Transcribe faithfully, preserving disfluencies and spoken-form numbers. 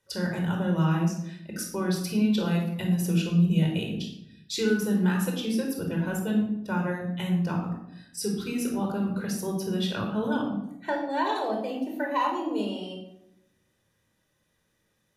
and Other Lives explores teenage life in the social media age. She lives in Massachusetts with her husband, daughter, and dog. So please welcome Crystal to the show. Hello. Hello. Thank you for having me.